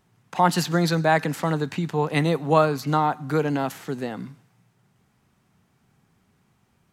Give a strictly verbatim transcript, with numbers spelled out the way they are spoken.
Pontius brings him back in front of the people, and it was not good enough for them.